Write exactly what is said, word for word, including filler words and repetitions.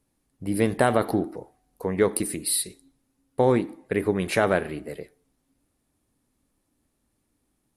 Diventava cupo, con gli occhi fissi, poi ricominciava a ridere.